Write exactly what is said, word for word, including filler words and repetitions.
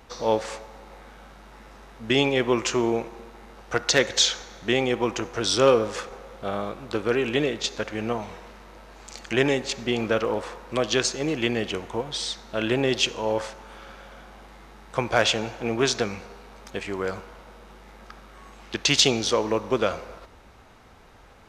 of being able to protect, being able to preserve uh, the very lineage that we know. Lineage being that of not just any lineage, of course, a lineage of compassion and wisdom, if you will. The teachings of Lord Buddha.